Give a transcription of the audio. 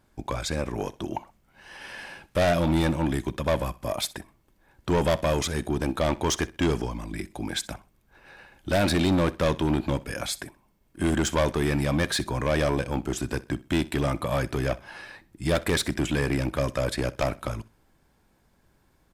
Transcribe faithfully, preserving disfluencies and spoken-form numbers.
mukaiseen ruotuun. Pääomien on liikuttava vapaasti. Tuo vapaus ei kuitenkaan koske työvoiman liikkumista. Länsi linnoittautuu nyt nopeasti. Yhdysvaltojen ja Meksikon rajalle on pystytetty piikkilanka-aitoja ja keskitysleirien kaltaisia tarkkailu